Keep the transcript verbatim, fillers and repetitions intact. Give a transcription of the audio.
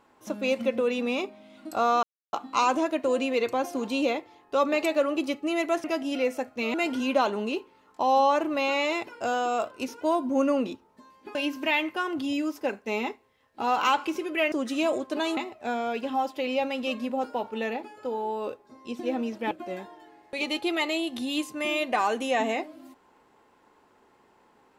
सफ़ेद कटोरी में आधा कटोरी मेरे पास सूजी है। तो अब मैं क्या करूँगी, जितनी मेरे पास का घी ले सकते हैं मैं घी डालूँगी और मैं आ, इसको भूनूंगी। तो इस ब्रांड का हम घी यूज़ करते हैं, आ, आप किसी भी ब्रांड सूजी है उतना ही है। यहाँ ऑस्ट्रेलिया में ये घी बहुत पॉपुलर है तो इसलिए हम इस ब्रांड करते हैं। तो ये देखिए मैंने ये घी इसमें डाल दिया है